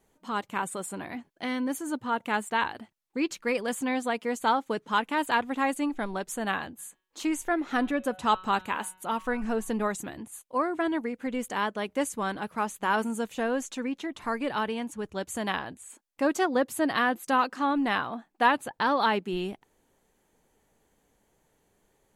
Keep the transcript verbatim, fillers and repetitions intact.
podcast listener, and this is a podcast ad. Reach great listeners like yourself with podcast advertising from Libsyn Ads. Choose from hundreds of top podcasts offering host endorsements, or run a reproduced ad like this one across thousands of shows to reach your target audience with Libsyn Ads. Go to libsyn ads dot com now. That's L I B